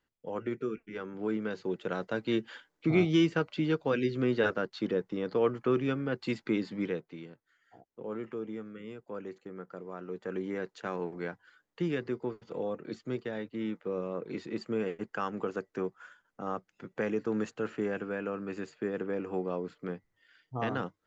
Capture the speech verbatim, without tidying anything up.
Auditorium वही मैं सोच रहा था कि क्योंकि हाँ यही सब चीजें कॉलेज में ही ज्यादा अच्छी रहती हैं, तो ऑडिटोरियम में अच्छी स्पेस भी रहती है। तो ऑडिटोरियम में ही कॉलेज के में करवा लो, चलो ये अच्छा हो गया। ठीक है देखो, और इसमें क्या है कि अ, इस इसमें एक काम कर सकते हो आप। पहले तो मिस्टर फेयरवेल और मिसेस फेयरवेल होगा उसमें, है हाँ ना।